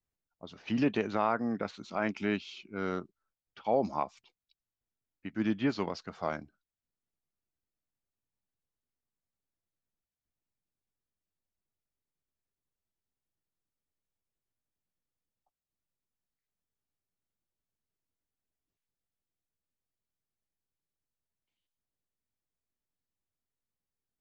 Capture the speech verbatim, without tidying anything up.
Also viele der sagen, das ist eigentlich äh, traumhaft. Wie würde dir sowas gefallen?